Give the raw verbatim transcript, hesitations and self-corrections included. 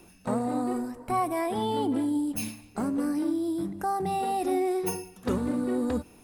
お互いに思い込める